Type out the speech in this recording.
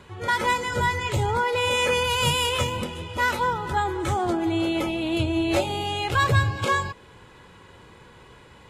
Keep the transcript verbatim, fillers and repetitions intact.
मगन मन डोले रे कहो बम भोले रे बम बम।